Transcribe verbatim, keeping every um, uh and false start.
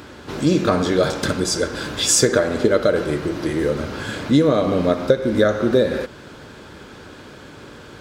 いい感じがあったんですが、世界に開かれていくっていうような、今はもう全く逆で。